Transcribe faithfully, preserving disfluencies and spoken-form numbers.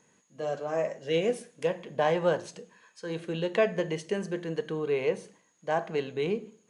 the rays get diverged. So if you look at the distance between the two rays, that will be